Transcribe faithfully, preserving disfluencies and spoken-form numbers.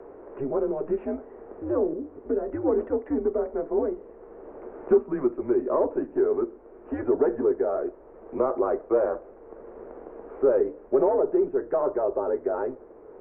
Do you want an audition? No, but I do want to talk to him about my voice. Just leave it to me. I'll take care of it. He's a regular guy. Not like that. Say, when all the dames are gaga about a guy,